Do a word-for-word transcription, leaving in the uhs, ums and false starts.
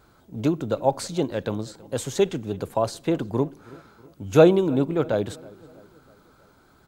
due to the oxygen atoms associated with the phosphate group joining nucleotides